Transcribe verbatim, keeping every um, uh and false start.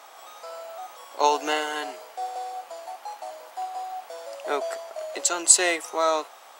Old man. Okay, it's unsafe. Well,